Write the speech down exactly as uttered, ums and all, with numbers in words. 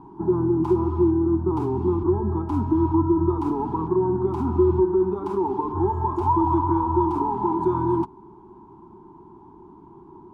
Тянем пятки, нерасторопно громко. Дай бубен до гроба громко. Дай бубен до гроба. Опа, по секретным тропам тянем.